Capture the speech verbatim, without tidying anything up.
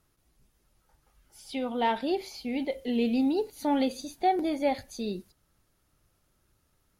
Sur la rive sud, les limites sont les systèmes désertiques.